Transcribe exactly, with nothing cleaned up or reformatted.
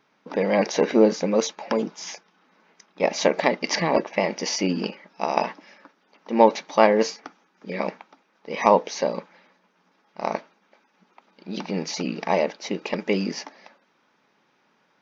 Open round, so who has the most points? Yeah, so kind of, it's kind of like fantasy. Uh, the multipliers, you know, they help. So uh, you can see I have two Kempe's.